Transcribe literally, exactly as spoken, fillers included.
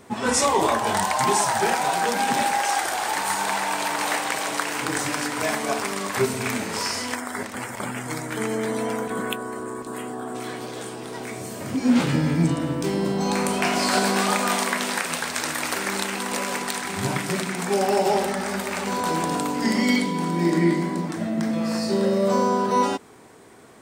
Let's all welcome Miss Becca Rodriguez. This is Becca Rodriguez. Nothing more than feelings.